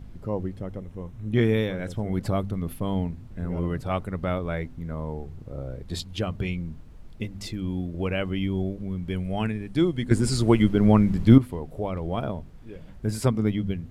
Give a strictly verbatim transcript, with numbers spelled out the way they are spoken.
You called, we talked on the phone. Yeah, yeah, yeah. That's when we talked on the phone, and we were talking about, like, you know, uh, just jumping into whatever you've been wanting to do, because this is what you've been wanting to do for quite a while. Yeah. This is something that you've been